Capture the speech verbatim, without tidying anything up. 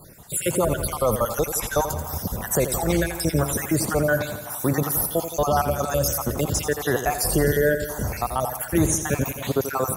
Take on a tour of our Batesville. It's a twenty nineteen Mercedes Sprinter. We did a full load out of this from interior to exterior. Uh, pretty excited to do it.